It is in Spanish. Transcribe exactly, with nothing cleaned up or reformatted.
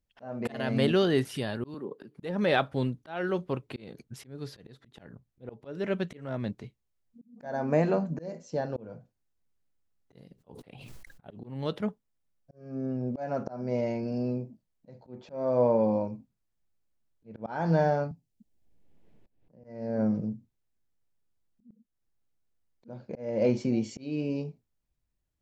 También. Caramelo de cianuro. Déjame apuntarlo porque sí me gustaría escucharlo. ¿Me lo puedes repetir nuevamente? Caramelos de cianuro. Eh, ok. ¿Algún otro? Mm, bueno, también escucho Nirvana, em, los, eh, A C/D C.